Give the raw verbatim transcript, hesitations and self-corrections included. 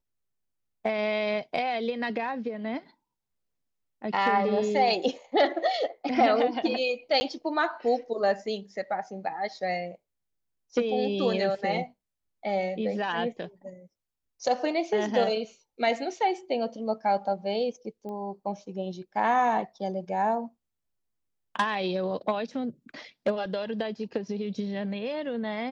É, é ali na Gávea, né? Ah, não Aquele. sei. É um que tem tipo uma cúpula assim que você passa embaixo, é tipo um Sim, eu túnel, sei. né? É bem Exato. conhecido. é. Só fui nesses Aham. dois, mas não sei se tem outro local talvez que tu consiga indicar, que é legal. Ai, eu, ótimo. Eu adoro dar dicas do Rio de Janeiro, né?